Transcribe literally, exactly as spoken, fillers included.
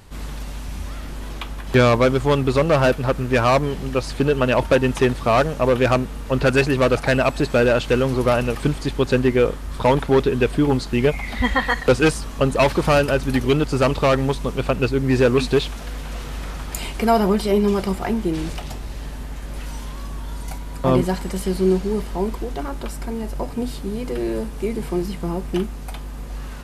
Ja, weil wir vorhin Besonderheiten hatten. Wir haben, das findet man ja auch bei den zehn Fragen, aber wir haben, und tatsächlich war das keine Absicht bei der Erstellung, sogar eine fünfzig-prozentige Frauenquote in der Führungsriege. Das ist uns aufgefallen, als wir die Gründe zusammentragen mussten, und wir fanden das irgendwie sehr lustig. Genau, da wollte ich eigentlich nochmal drauf eingehen. Weil ähm, ihr sagtet, dass ihr so eine hohe Frauenquote habt, das kann jetzt auch nicht jede Gilde von sich behaupten.